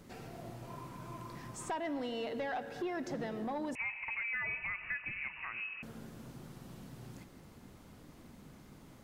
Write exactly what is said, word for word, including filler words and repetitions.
Suddenly there appeared to them Moses.